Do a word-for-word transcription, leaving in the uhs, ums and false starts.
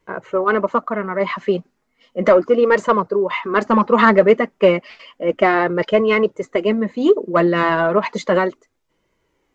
وانا بفكر انا رايحه فين. انت قلت لي مرسى مطروح، مرسى مطروح عجبتك كمكان يعني بتستجم فيه ولا رحت اشتغلت؟